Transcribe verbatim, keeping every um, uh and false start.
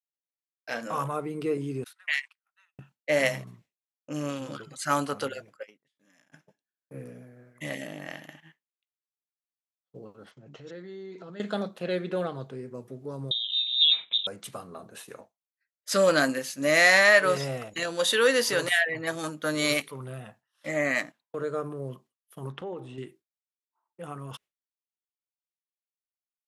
あああ、のマーヴィン・ゲイいいですええ。ね。ううん。わかりん、ます。サウンドトラックあのがいいですね。ええ。ええ。そうですね。テレビアメリカのテレビドラマといえば、僕はもうが一番なんですよ。そうなんですね。ロストね、ええ。面白いですよね、ロスあれね、ほんとロスに。トね。ええ。それがもう、その当時、あの